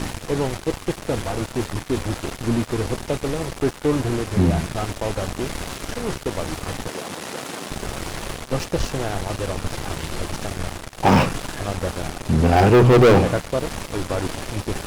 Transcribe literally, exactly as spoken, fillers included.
এবং প্রত্যেকটা বাড়িতে ঢুকে ঢুকে গুলি করে হত্যা করলে এবং পেট্রোল ঢেলে ঢেলে গান পাউডার দিয়ে সমস্ত বাড়ি ধ্বংস করে। দশটার সময় আমাদের অবস্থান পাকিস্তানিরা ওনার দেখা করে ওই বাড়ি